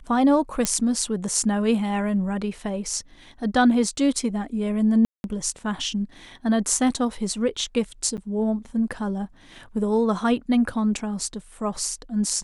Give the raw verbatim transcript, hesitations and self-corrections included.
Final Christmas with the snowy hair and ruddy face had done his duty that year in the noblest fashion, and had set off his rich gifts of warmth and colour, with all the heightening contrast of frost and snow.